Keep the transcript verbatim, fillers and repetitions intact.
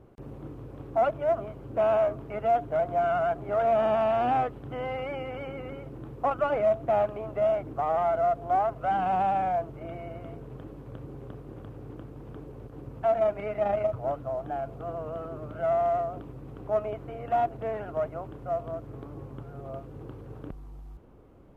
Agyonisztán édesanyám, jó estét! Hazajöttem mindegy váratlan vendég. Remélem haza nem durra, komiszi legből vagyok szabadulva.